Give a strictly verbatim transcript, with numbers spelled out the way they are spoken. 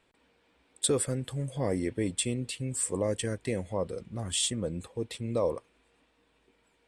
这番通话也被监听弗拉加电话的纳西门托听到了。